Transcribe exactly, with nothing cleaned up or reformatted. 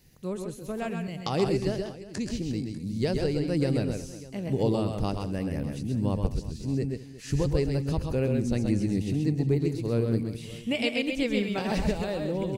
Doğru söylüyorsun. Solar ne? Ayrıca kış şimdi yaz ayında yanarız. Evet. Bu olağan tatilden gelmiş. Şimdi muhabbet etsin. Şimdi Şubat ayında kapkara bir insan geziniyor. Şimdi bu belli ki solar ne? Ne emelik eviyim ben. Hayır ne oldu?